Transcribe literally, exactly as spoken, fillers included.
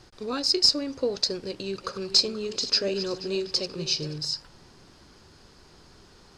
Why is it so important that you continue to train up new technicians?